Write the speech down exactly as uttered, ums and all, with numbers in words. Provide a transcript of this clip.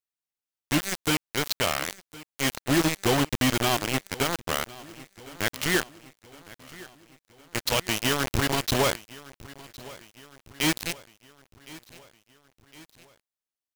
Do you think this guy is really going to be the nominee for the Democrat next year? It's like a year and three months away. Is he